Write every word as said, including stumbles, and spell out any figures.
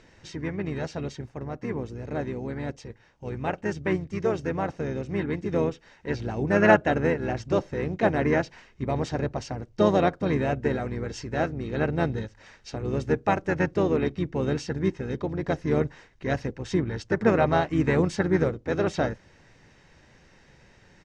Y bienvenidas a los informativos de Radio U M H. Hoy martes veintidós de marzo de dos mil veintidós, es la una de la tarde, las doce en Canarias, y vamos a repasar toda la actualidad de la Universidad Miguel Hernández. Saludos de parte de todo el equipo del Servicio de Comunicación que hace posible este programa y de un servidor, Pedro Sáez.